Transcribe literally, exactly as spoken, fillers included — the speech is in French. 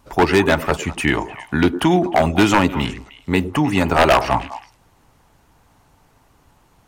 projet d'infrastructure, le tout en deux ans et demi. Mais d'où viendra l'argent ?